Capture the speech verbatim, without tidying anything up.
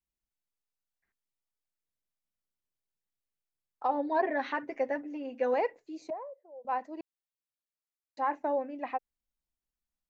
اه مرة حد كتب لي جواب فيه شعر وبعتولي، مش عارفة هو مين اللي